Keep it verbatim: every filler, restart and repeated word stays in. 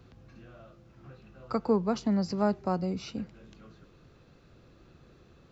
какую башню называют падающей